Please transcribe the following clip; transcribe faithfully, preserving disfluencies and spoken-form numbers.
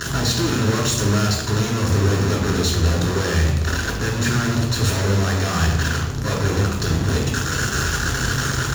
I stood and watched the last gleam of the red leopardess melt away, then turned to follow my guide, but reluctantly.